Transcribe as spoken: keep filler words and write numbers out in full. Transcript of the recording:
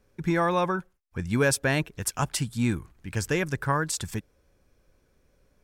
A P R lover? With U S Bank, it's up to you because they have the cards to fit